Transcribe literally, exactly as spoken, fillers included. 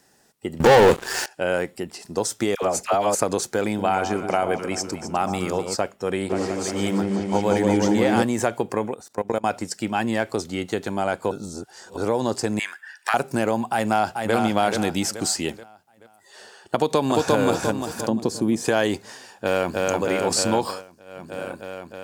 keď bol, keď dospieval, stával sa dospelým, vážil práve prístup mamy, otca, ktorí s ním hovorili už nie ani ako s problematickým, ani ako s dieťaťom, ale ako s rovnocenným partnerom aj na aj veľmi na, vážne na, diskusie. A potom, potom v tomto súvisí aj hovorí o snoch,